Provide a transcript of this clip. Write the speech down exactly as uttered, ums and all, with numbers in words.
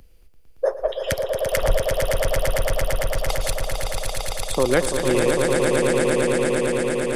So let's create